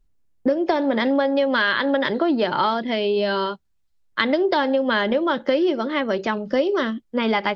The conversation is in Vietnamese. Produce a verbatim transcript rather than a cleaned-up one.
Đứng tên mình anh Minh, nhưng mà anh Minh ảnh có vợ thì ờ, ảnh đứng tên, nhưng mà nếu mà ký thì vẫn hai vợ chồng ký, mà này là tài